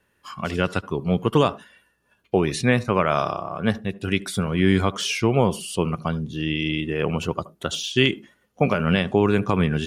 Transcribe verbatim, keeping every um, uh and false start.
ありがたく思うことが多いですね。だからね、ネットフリックスの悠々白書もそんな感じで面白かったし、今回のね、ゴールデンカムイの実